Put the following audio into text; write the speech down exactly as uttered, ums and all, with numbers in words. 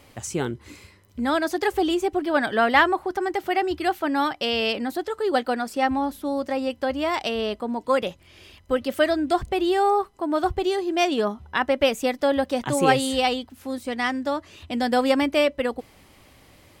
No, nosotros felices porque, bueno, lo hablábamos justamente fuera de micrófono, eh, nosotros igual conocíamos su trayectoria eh, como core, porque fueron dos periodos, como dos periodos y medio A P P, ¿cierto? Los que estuvo ahí, ahí funcionando, en donde obviamente preocupó